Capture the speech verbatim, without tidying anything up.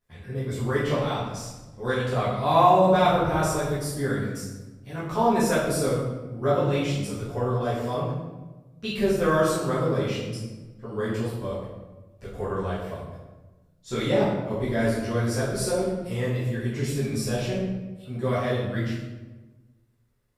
Her name is Rachel Alice. We're going to talk all about her past life experience. And I'm calling this episode Revelations of the Quarter Life Funk because there are some revelations from Rachel's book, The Quarter Life Funk. So yeah, hope you guys enjoy this episode. And if you're interested in the session, you can go ahead and reach